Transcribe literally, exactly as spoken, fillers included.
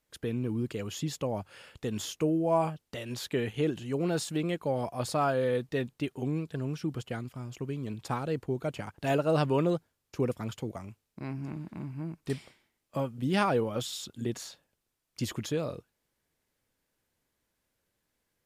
spændende udgave sidste år. Den store danske helt Jonas Vingegaard, og så øh, den, det unge, den unge superstjerne fra Slovenien, Tadej Pogačar, der allerede har vundet Tour de France to gange. Mm-hmm, mm-hmm. Det, og vi har jo også lidt diskuteret